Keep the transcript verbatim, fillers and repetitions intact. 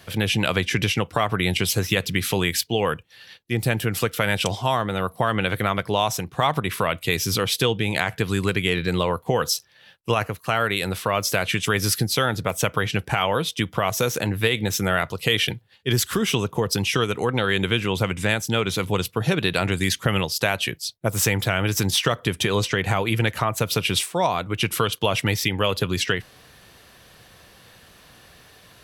definition of a traditional property interest has yet to be fully explored. The intent to inflict financial harm and the requirement of economic loss in property fraud cases are still being actively litigated in lower courts. The lack of clarity in the fraud statutes raises concerns about separation of powers, due process, and vagueness in their application. It is crucial that courts ensure that ordinary individuals have advance notice of what is prohibited under these criminal statutes. At the same time, it is instructive to illustrate how even a concept such as fraud, which at first blush may seem relatively straightforward,